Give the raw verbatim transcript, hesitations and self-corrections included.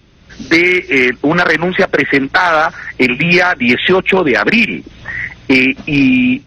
de eh, una renuncia presentada el día dieciocho de abril. Eh, y